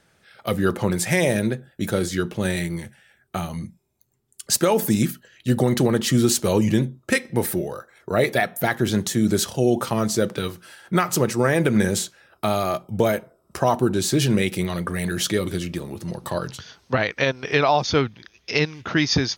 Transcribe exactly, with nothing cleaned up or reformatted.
of your opponent's hand, because you're playing um, Spell Thief, you're going to want to choose a spell you didn't pick before, right? That factors into this whole concept of not so much randomness, uh, but proper decision making on a grander scale because you're dealing with more cards. Right, and it also increases